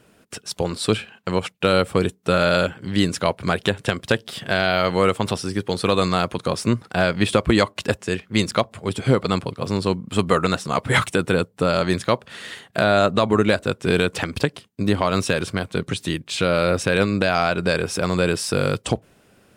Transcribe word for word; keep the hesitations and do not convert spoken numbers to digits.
sponsor, vårt uh, favoritt uh, vinskapmerke, Temptec, uh, våre fantastiske sponsor av denne podcasten. Uh, hvis du er på jakt etter vinskap, og hvis du hører på den podcasten, så, så bør du nesten være på jakt etter et uh, vinskap. Uh, da bør du lete etter Temptec. De har en serie som heter Prestige-serien. Det er deres, en av deres uh, topp